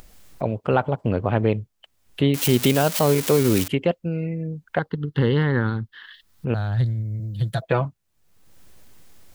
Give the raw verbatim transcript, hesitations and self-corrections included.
Ông cứ lắc lắc người qua hai bên. Thì thì tí nữa tôi tôi gửi chi tiết các cái tư thế hay là là hình hình tập cho.